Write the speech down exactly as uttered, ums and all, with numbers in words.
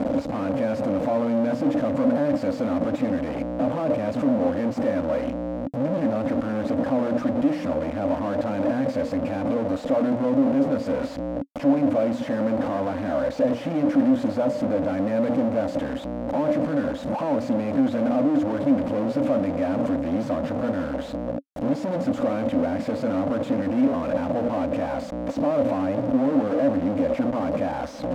This podcast and the following message come from Access and Opportunity, a podcast from Morgan Stanley. Women and entrepreneurs of color traditionally have a hard time accessing capital to start and grow their businesses. Join Vice Chairman Carla Harris as she introduces us to the dynamic investors, entrepreneurs, policymakers, and others working to close the funding gap for these entrepreneurs. Listen and subscribe to Access and Opportunity on Apple Podcasts, Spotify, or wherever you get your podcasts.